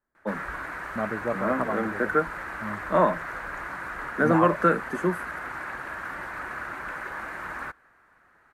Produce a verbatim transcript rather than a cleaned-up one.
ما بالظبط فاهم الفكره. اه لازم برضه تشوف